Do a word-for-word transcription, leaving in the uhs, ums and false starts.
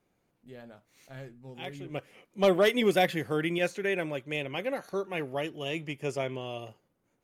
Yeah, no. I, well, actually, you... my my right knee was actually hurting yesterday, and I'm like, man, am I gonna hurt my right leg because I'm uh